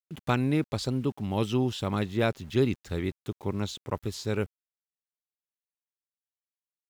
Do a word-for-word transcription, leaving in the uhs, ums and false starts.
پننہِ پسندُک موضوع سماجیات جٲری تھٲوِتھ تہٕ کوٚرنَس پروفیسر۔